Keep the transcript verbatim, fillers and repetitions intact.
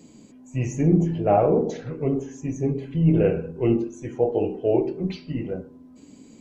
Sie sind laut und sie sind viele, und sie fordern Brot und Spiele.